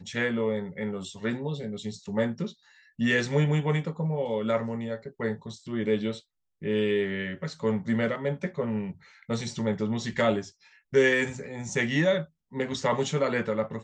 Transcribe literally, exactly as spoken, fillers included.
cello, en, en los ritmos, en los instrumentos, y es muy, muy bonito como la armonía que pueden construir ellos, eh, pues con, primeramente con los instrumentos musicales. De, en- enseguida me gustaba mucho la letra, la